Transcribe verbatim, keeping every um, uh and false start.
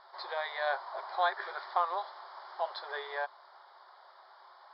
a, uh, a pipe with a funnel onto the uh,